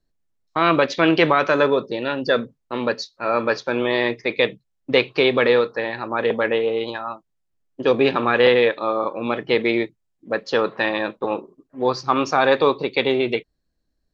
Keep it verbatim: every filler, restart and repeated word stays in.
हाँ, बचपन की बात अलग होती है ना। जब हम बच अ, बचपन में क्रिकेट देख के ही बड़े होते हैं, हमारे बड़े या जो भी हमारे अ, उम्र के भी बच्चे होते हैं, तो वो हम सारे तो क्रिकेट ही